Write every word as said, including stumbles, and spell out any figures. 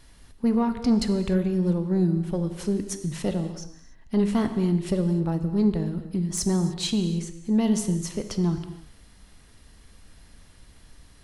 We walked into a dirty little room full of flutes and fiddles, and a fat man fiddling by the window in a smell of cheese and medicines fit to knock you.